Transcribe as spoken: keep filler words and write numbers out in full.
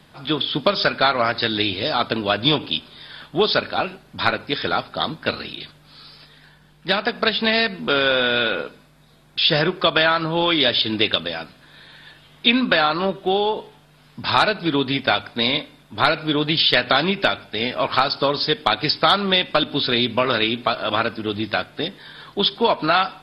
जो सुपर सरकार वहां चल रही है आतंकवादियों की, वो सरकार भारत के खिलाफ काम कर रही है। जहां तक प्रश्न है शाहरुख का बयान हो या शिंदे का बयान, इन बयानों को भारत विरोधी ताकतें, भारत विरोधी शैतानी ताकतें और खासतौर से पाकिस्तान में पल पुस रही, बढ़ रही भारत विरोधी ताकतें उसको अपना